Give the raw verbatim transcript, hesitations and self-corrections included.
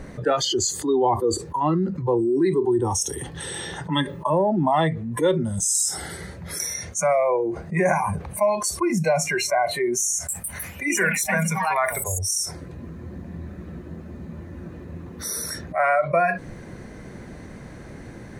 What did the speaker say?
Dust just flew off. It was unbelievably dusty. I'm like, oh my goodness. So, yeah, folks, please dust your statues. These are expensive collectibles. Uh, but